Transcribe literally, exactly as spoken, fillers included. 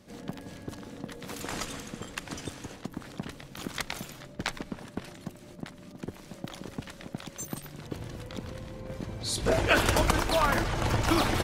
Spec. Open fire!